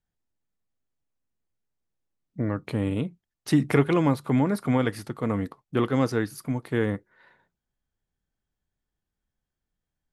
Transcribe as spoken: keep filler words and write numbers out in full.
Ok. Sí, creo que lo más común es como el éxito económico. Yo lo que más he visto es como que